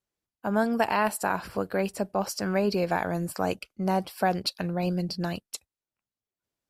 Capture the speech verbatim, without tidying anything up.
Among the air staff were Greater Boston radio veterans like Ned French and Raymond Knight.